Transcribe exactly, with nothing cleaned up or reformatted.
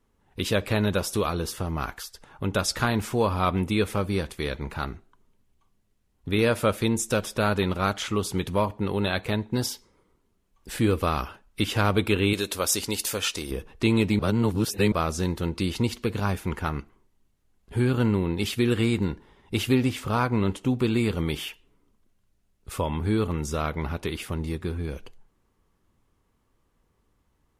Ich erkenne, dass du alles vermagst und dass kein Vorhaben dir verwehrt werden kann. Wer verfinstert da den Ratschluss mit Worten ohne Erkenntnis? Fürwahr, ich habe geredet, was ich nicht verstehe, Dinge, die unwusstbar sind und die ich nicht begreifen kann. Höre nun, ich will reden, ich will dich fragen und du belehre mich. Vom Hörensagen hatte ich von dir gehört.